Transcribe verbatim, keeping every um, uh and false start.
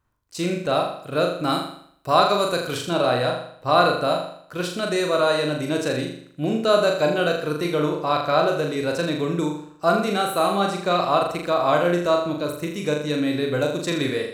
ಚಿಂತ, ರತ್ನ, ಭಾಗವತ ಕೃಷ್ಣರಾಯ, ಭಾರತ, ಕೃಷ್ಣದೇವರಾಯನ ದಿನಚರಿ ಮುಂತಾದ ಕನ್ನಡ ಕೃತಿಗಳು ಆ ಕಾಲದಲ್ಲಿ ರಚನೆಗೊಂಡು ಅಂದಿನ ಸಾಮಾಜಿಕ ಆರ್ಥಿಕ ಆಡಳಿತಾತ್ಮಕ ಸ್ಥಿತಿಗತಿಯ ಮೇಲೆ ಬೆಳಕು ಚೆಲ್ಲಿವೆ.